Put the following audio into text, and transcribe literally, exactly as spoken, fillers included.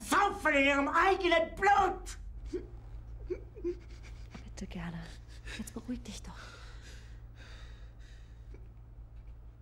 Saufen in ihrem eigenen Blut! Bitte gerne. Jetzt beruhig dich doch.